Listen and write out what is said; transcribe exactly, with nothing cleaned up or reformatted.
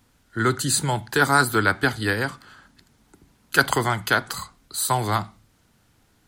Lotissement Terrasse de la Perrière, quatre-vingt-quatre, cent vingt